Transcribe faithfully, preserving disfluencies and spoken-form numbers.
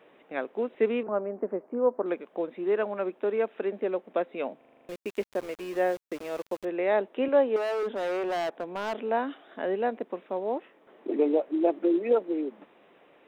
En Alcut se vive un ambiente festivo por lo que consideran una victoria frente a la ocupación. ¿Qué significa esta medida, señor Jofre Leal? ¿Qué lo ha llevado a Israel a tomarla? Adelante, por favor. Mira, la, las medidas de,